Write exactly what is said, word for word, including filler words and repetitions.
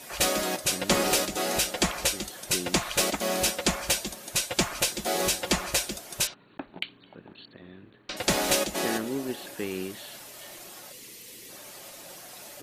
Let him stand. Then remove his face.